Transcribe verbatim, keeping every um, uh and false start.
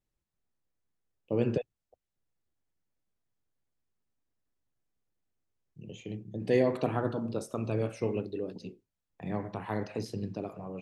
طب انت، ماشي، انت ايه اكتر حاجه طب بتستمتع بيها في شغلك دلوقتي؟ يعني ايه اكتر حاجه بتحس ان انت لا ما